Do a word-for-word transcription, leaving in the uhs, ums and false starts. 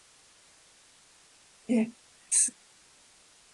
え、す